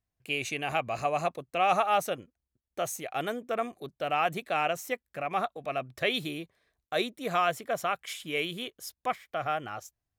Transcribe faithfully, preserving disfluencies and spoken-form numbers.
केशिनः बहवः पुत्राः आसन्, तस्य अनन्तरम् उत्तराधिकारस्य क्रमः उपलब्धैः ऐतिहासिकसाक्ष्यैः स्पष्टः नास्ति।